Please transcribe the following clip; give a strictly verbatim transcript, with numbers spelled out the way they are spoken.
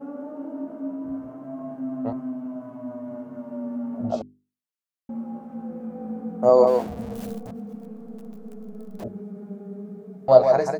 هو هو الحارس